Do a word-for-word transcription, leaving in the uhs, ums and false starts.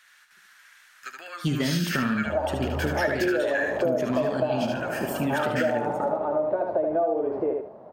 He then turned to the other traders, whom Jamal and Hina refused to hand over. I'm about to say no with his hip.